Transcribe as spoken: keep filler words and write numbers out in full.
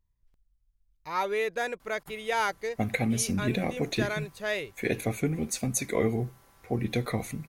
Man kann es in jeder Apotheke für etwa fünfundzwanzig Euro pro Liter kaufen.